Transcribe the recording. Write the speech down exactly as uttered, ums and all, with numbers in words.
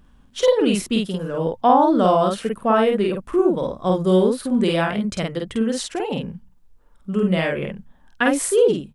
Generally speaking, though, all laws require the approval of those whom they are intended to restrain. Lunarian: I see.